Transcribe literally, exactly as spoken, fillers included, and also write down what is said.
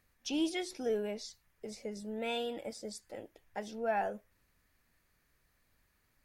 Jesus Lewis is his main assistant as well.